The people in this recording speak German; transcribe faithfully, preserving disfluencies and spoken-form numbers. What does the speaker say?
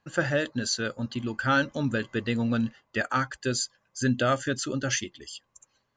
Verhältnisse und die lokalen Umweltbedingungen der Arktis sind dafür zu unterschiedlich.